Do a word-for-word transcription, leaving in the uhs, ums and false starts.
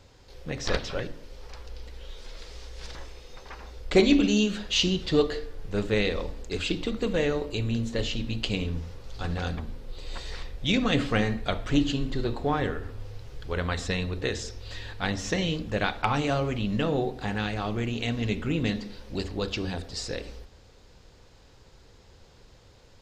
Makes sense, right? Can you believe she took the veil? If she took the veil, it means that she became a nun. You, my friend, are preaching to the choir. What am I saying with this? I'm saying that I, I already know and I already am in agreement with what you have to say.